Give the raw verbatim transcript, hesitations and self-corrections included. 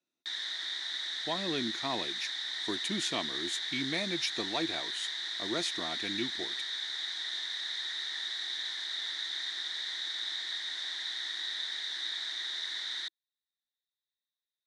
While in college, for two summers, he managed the Lighthouse, a restaurant in Newport.